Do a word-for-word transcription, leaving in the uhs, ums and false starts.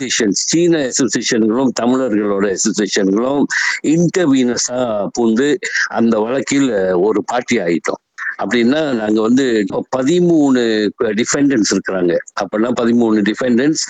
சீன அசோசியேஷன்களும் தமிழர்களோட அசோசியேஷன்களும் இன்டர்வீனஸா பூந்து அந்த வழக்கில் ஒரு பார்ட்டி ஆயிட்டோம். அப்படின்னா நாங்க வந்து பதிமூணு டிஃபெண்டன்ஸ் இருக்கிறாங்க. அப்படின்னா பதிமூணு டிஃபெண்டன்ஸ்